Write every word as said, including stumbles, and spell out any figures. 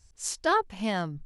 Stop him!